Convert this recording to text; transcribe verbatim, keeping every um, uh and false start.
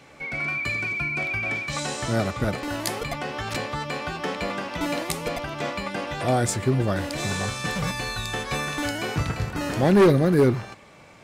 Pera, pera. Ah, esse aqui não vai. Maneiro, maneiro.